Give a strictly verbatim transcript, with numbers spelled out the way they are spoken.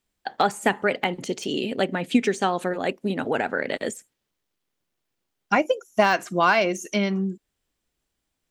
a separate entity, like my future self or like, you know, whatever it is. I think that's wise in